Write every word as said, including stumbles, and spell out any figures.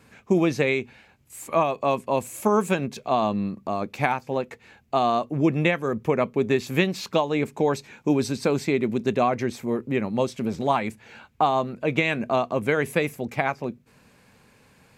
who was a, uh, a, a fervent um, uh, Catholic, uh, would never put up with this. Vince Scully, of course, who was associated with the Dodgers for, you know, most of his life, um, again, uh, a very faithful Catholic